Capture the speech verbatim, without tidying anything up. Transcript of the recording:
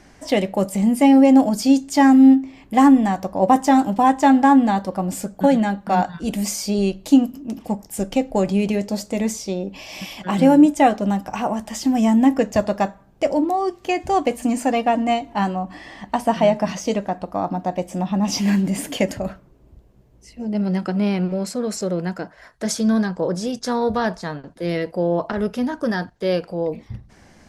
私よりこう全然上のおじいちゃんランナーとかおばちゃん、おばあちゃんランナーとかもすっごいなんかいるし、筋骨結構隆々としてるし、あれを見ちゃうとなんか、あ、私もやんなくっちゃとかって思うけど、別にそれがね、あの、朝早く走るかとかはまた別の話なんですけど。そう、でもなんかね、もうそろそろなんか私のなんかおじいちゃんおばあちゃんってこう歩けなくなってこう